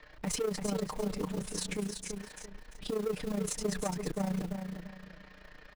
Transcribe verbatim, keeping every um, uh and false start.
As he was now acquainted with the streets, he recommenced his work at Rome.